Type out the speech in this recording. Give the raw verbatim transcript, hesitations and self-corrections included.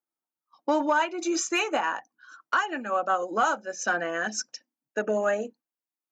Well, why did you say that? I don't know about love, the son asked the boy.